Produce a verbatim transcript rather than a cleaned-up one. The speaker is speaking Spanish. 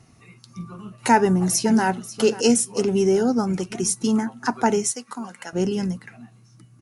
Cabe mencionar que es el video donde Cristina aparece con el cabello negro.